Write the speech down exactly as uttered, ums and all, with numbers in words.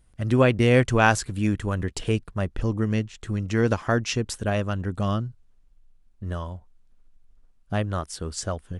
And do I dare to ask of you to undertake my pilgrimage, to endure the hardships that I have undergone? No, I am not so selfish.